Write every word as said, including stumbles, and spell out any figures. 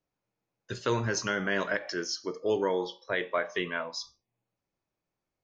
The film has no male actors, with all roles played by females.